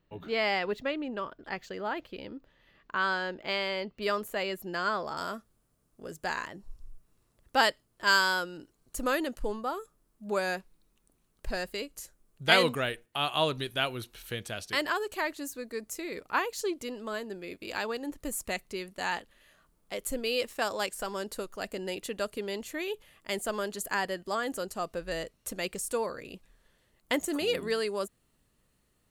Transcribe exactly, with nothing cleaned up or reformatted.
Okay. Yeah, which made me not actually like him. Um, and Beyonce as Nala was bad. But um, Timon and Pumbaa were perfect. They and, were great. I'll admit that was fantastic. And other characters were good too. I actually didn't mind the movie. I went in the perspective that it, to me it felt like someone took like a nature documentary and someone just added lines on top of it to make a story. And to cool. me it really was.